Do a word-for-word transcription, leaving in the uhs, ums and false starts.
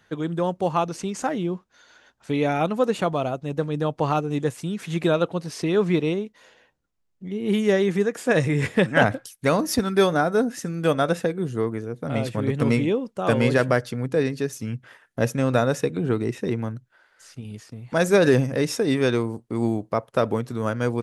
Pegou e me deu uma porrada assim e saiu. Eu falei, ah, não vou deixar barato, né? Também dei uma porrada nele assim, fingi que nada aconteceu, virei. E, e aí, vida que segue. Ah, então se não deu nada, se não deu nada, segue o jogo, Ah, exatamente, o mano. Eu juiz não também, viu? Tá também já ótimo. bati muita gente assim. Mas se não deu nada, segue o jogo, é isso aí, mano. Sim, sim. Mas, velho, é isso aí, velho. O, o papo tá bom e tudo mais, mas eu vou